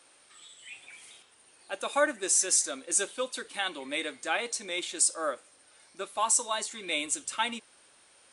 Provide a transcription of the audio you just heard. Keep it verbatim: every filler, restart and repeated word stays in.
At the heart of this system is a filter candle made of diatomaceous earth, the fossilized remains of tiny